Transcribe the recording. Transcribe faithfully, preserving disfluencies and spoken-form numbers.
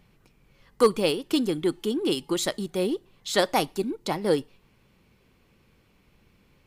Cụ thể, khi nhận được kiến nghị của Sở Y tế, Sở Tài chính trả lời,